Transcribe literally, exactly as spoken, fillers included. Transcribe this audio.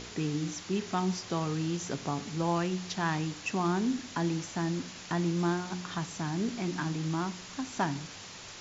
days, we found stories about Loy Chai Chuan, Alisan, Alima Hassan, and Alima Hassan.